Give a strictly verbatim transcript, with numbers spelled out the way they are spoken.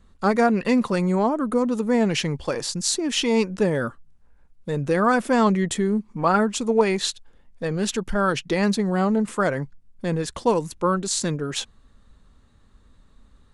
I got an inkling you ought to go to the vanishing place and see if she ain't there. And there I found you two, mired to the waist, and Mister Parrish dancing round and fretting, and his clothes burned to cinders.